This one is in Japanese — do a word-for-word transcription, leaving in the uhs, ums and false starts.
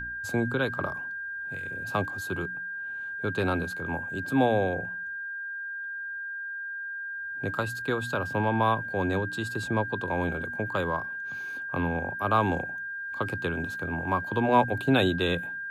過ぎくらいから、えー、参加する予定なんですけども、いつも寝かしつけをしたらそのままこう寝落ちしてしまうことが多いので、今回はあのアラームをかけてるんですけども、まあ子供が起きないで